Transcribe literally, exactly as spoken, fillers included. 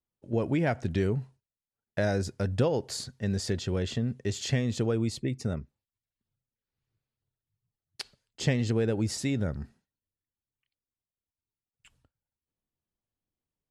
what we have to do as adults in the situation is change the way we speak to them. Change the way that we see them.